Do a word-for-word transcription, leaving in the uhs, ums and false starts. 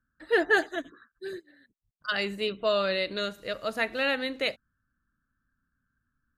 Ay, sí, pobre. No, sé, o sea, claramente